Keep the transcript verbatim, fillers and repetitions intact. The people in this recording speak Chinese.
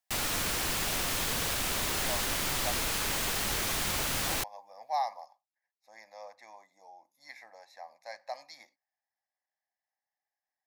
和文化嘛，所以呢就有意识的想在当地